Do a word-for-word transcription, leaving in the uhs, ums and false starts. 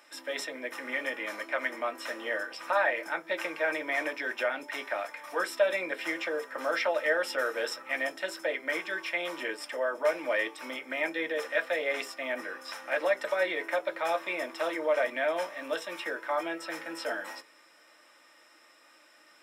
is facing the community in the coming months and years. Hi, I'm Pitkin County Manager John Peacock. We're studying the future of commercial air service and anticipate major changes to our runway to meet mandated F A A standards. I'd like to buy you a cup of coffee and tell you what I know and listen to your comments and concerns.